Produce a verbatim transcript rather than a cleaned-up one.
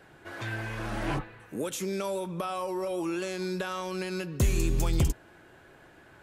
What you know about rolling down in the deep when you